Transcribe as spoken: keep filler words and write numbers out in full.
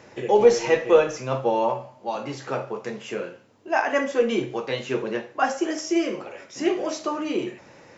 it always happen Singapore. Wow, this guy potential. Like Adam Suandi, potential, potential, but still the same, same old story.